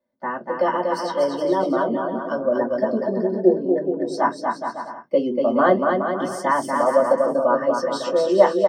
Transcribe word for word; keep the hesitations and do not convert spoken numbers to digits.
Taga-Australia lamang ang walang katutubo ng pusa. Gayunpaman, isa sa bawat tatlong bahay sa Australia